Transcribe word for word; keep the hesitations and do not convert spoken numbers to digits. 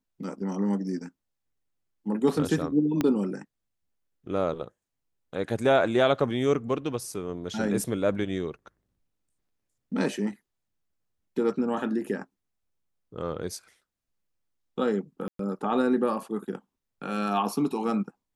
لا دي معلومة جديدة. امال جوثام ماشي سيتي يا عم. دي لندن ولا ايه؟ لا لا، هي كانت ليها ليها علاقة بنيويورك برضو، بس مش ايوه الاسم اللي قبل نيويورك. ماشي، كده اتنين واحد ليك يعني. اه اسأل. طيب آه، تعالى لي بقى افريقيا. آه، عاصمة اوغندا.